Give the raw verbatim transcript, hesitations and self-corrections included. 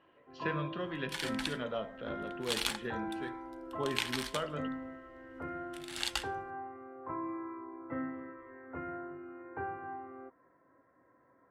Se non trovi l'estensione adatta alle tue esigenze, puoi svilupparla tu.